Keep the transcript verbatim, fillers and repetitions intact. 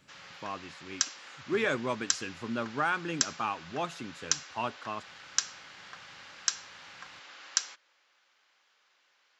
far this week. Rio Robinson from the Rambling About Washington podcast.